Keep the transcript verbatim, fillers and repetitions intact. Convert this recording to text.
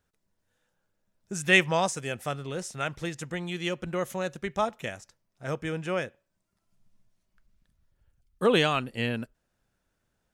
This is Dave Moss of the Unfunded List, and I'm pleased to bring you the Open Door Philanthropy Podcast. I hope you enjoy it. Early on in